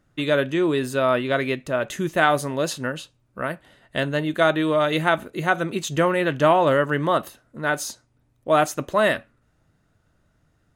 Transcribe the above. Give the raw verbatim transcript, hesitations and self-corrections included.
you got to do is uh, you got to get uh, two thousand listeners, right? And then you got to uh, you have you have them each donate a dollar every month, and that's well, that's the plan.